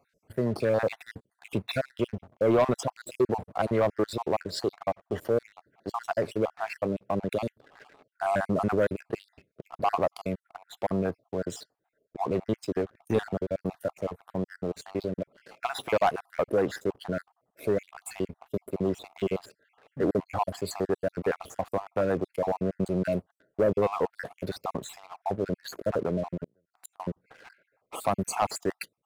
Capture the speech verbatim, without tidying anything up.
I think uh, if you're charging, or you're on the top table and you have the result like a City before, there's that extra bit of pressure on the, on the game. Um, and the way that about that team responded was what they need to do. Yeah, and they to overcome the season. But I just feel like they've got a great streak in it throughout the team. I think in recent years, it would be hard to see that they're a bit of a tough line where they would go on runs and then regular little bit. I just don't see a problem instead at the moment. Um, fantastic